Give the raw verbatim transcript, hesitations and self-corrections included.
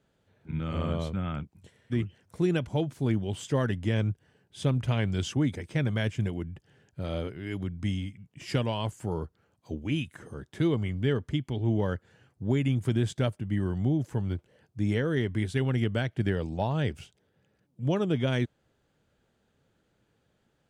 No, uh, it's not. The cleanup hopefully will start again sometime this week. I can't imagine it would uh, it would be shut off for a week or two. I mean, there are people who are waiting for this stuff to be removed from the, the area because they want to get back to their lives. One of the guys